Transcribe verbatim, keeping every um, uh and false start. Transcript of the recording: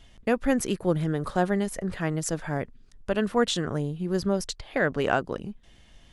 No prince equaled him in cleverness and kindness of heart, but unfortunately he was most terribly ugly.